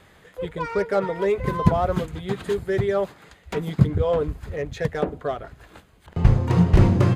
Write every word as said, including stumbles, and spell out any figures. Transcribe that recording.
You can click on the link in the bottom of the YouTube video and you can go and, and check out the product.